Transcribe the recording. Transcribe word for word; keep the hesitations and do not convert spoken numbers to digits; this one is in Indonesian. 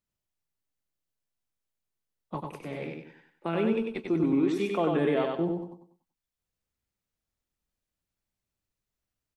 Oke, paling itu dulu sih kalau dari aku.